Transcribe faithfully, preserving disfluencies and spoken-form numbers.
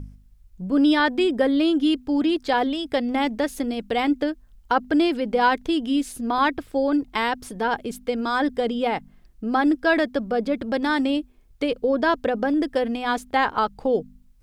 बुनियादी गल्लें गी पूरी चाल्लीं कन्नै दस्सने परैंत्त, अपने विद्यार्थी गी स्मार्टफोन ऐप्स दा इस्तेमाल करियै मनघड़त बजट बनाने ते ओह्दा प्रबंध करने आस्तै आखो।